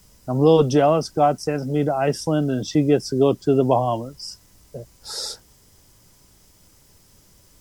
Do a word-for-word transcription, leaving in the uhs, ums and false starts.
I'm a little jealous. God sends me to Iceland and she gets to go to the Bahamas.